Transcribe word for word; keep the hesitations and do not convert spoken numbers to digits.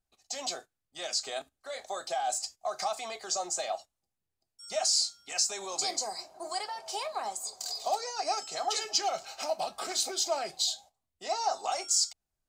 Ginger. Yes, Ken? Great forecast. Are coffee makers on sale? Yes. Yes, they will be. Ginger, what about cameras? Oh, yeah, yeah, cameras. Ginger, how about Christmas lights? Yeah, lights.